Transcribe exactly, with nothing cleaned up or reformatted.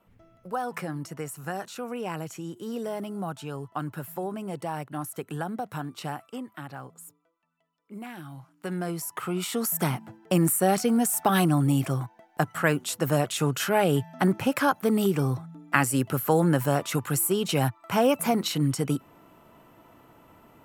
Welcome to this virtual reality e-learning module on performing a diagnostic lumbar puncture in adults. Now, the most crucial step, inserting the spinal needle. Approach the virtual tray and pick up the needle. As you perform the virtual procedure, pay attention to the